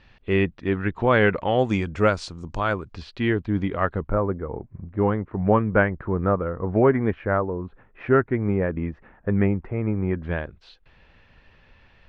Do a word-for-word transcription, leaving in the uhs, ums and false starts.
It, it required all the address of the pilot to steer through the archipelago, going from one bank to another, avoiding the shallows, shirking the eddies, and maintaining the advance.